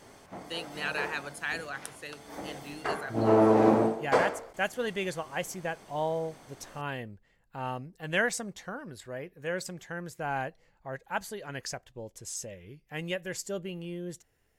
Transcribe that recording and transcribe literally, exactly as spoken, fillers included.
think now that I have a title, I can say and do as I please. Yeah, that's that's really big as well. I see that all the time. Um, and there are some terms, right? There are some terms that are absolutely unacceptable to say, and yet they're still being used